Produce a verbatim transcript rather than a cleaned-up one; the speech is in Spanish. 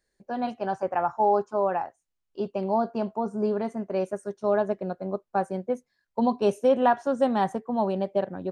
en el que, no sé, trabajo ocho horas y tengo tiempos libres entre esas ocho horas de que no tengo pacientes, como que ese lapso se me hace como bien eterno. Yo